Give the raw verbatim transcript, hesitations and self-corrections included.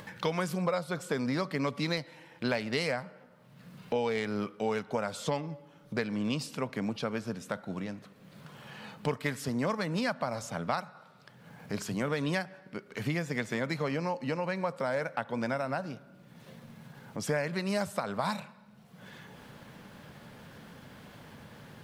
¿Cómo es un brazo extendido que no tiene la idea o el, o el corazón del ministro que muchas veces le está cubriendo? Porque el Señor venía para salvar. El Señor venía, fíjense que el Señor dijo, yo no, yo no vengo a traer, a condenar a nadie. O sea, Él venía a salvar.